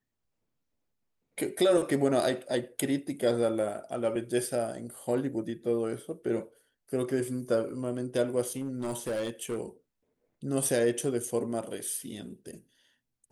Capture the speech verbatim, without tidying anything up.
Que, claro que, bueno, hay, hay críticas a la, a la belleza en Hollywood y todo eso, pero creo que definitivamente algo así no se ha hecho, no se ha hecho de forma reciente.